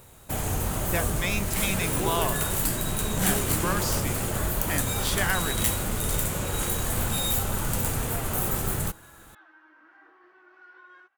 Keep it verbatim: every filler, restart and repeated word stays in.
that maintaining love and mercy and charity